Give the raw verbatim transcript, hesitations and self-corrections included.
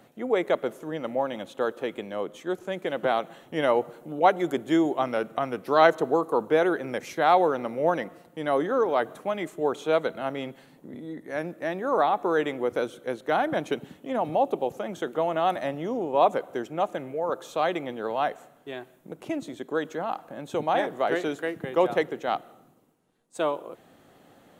You wake up at three in the morning and start taking notes. You're thinking about, you know, what you could do on the, on the drive to work, or better, in the shower in the morning. You know, you're like twenty-four seven. I mean, you, and, and you're operating with, as, as Guy mentioned, you know, multiple things are going on, and you love it. There's nothing more exciting in your life. Yeah. McKinsey's a great job. And so my yeah, advice great, is great, great go job. take the job. So